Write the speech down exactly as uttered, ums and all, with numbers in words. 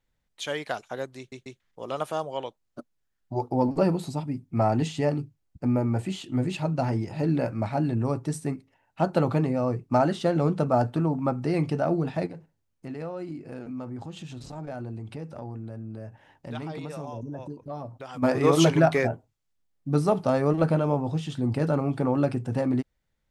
تشيك على الحاجات دي ولا انا فاهم غلط؟ و- والله بص يا صاحبي، معلش يعني، اما ما فيش ما فيش حد هيحل محل اللي هو التستنج، حتى لو كان اي اي. معلش يعني، لو انت بعت له مبدئيا كده اول حاجه، الاي اي ما بيخشش يا صاحبي على اللينكات او ال- ال- ده اللينك حقيقة، مثلا اه يعمل لك اه. إيه؟ اه ده ما ما يقول بيرصش لك اللينكات. لا. بالظبط، هيقول لك انا ما بخشش لينكات، انا ممكن اقول لك انت تعمل ايه.